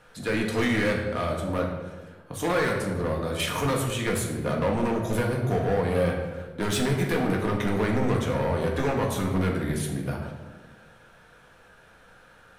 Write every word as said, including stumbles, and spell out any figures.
진짜 이 더위에 아, 정말 소나기 같은 그런 시원한 소식이었습니다. 너무너무 고생했고 예, 열심히 했기 때문에 그런 결과가 있는 거죠. 예, 뜨거운 박수를 보내드리겠습니다.